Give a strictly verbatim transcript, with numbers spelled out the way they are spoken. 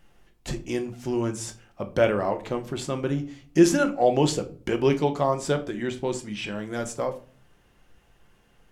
to influence a better outcome for somebody? Isn't it almost a biblical concept that you're supposed to be sharing that stuff?